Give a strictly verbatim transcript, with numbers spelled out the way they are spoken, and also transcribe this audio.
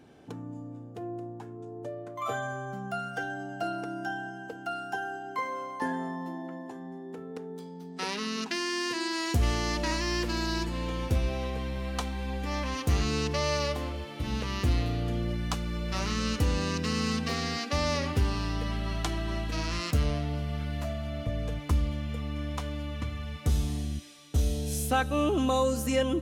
Sắc màu diên